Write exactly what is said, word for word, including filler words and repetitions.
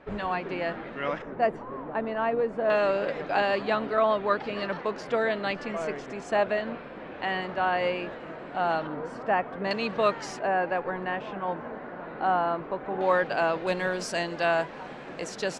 No idea. Really? That's, I mean, I was a, a young girl working in a bookstore in nineteen sixty-seven, and I um, stacked many books uh, that were National uh, Book Award uh, winners, and uh, it's just